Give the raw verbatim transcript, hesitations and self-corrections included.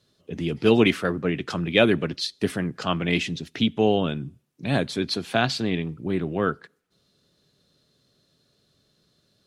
the ability for everybody to come together, but it's different combinations of people. And yeah, it's, it's a fascinating way to work.